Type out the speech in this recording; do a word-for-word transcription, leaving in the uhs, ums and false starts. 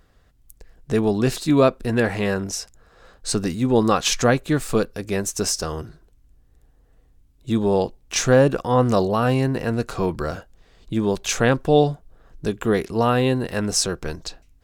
They will lift you up in their hands so that you will not strike your foot against a stone. You will tread on the lion and the cobra. You will trample the great lion and the serpent.